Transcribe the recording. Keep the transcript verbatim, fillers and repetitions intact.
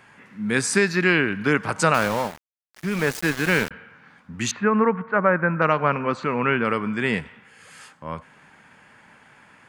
메시지를 늘 받잖아요. 그 메시지를 미션으로 붙잡아야 된다라고 하는 것을 오늘 여러분들이 어,